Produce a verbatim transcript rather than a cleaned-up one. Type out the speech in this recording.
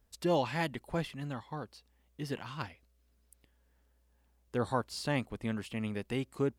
still had to question in their hearts, is it I? Their hearts sank with the understanding that they could